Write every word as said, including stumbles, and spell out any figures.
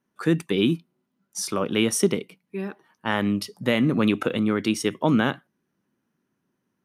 could be slightly acidic. Yeah. And then when you put in your adhesive on that,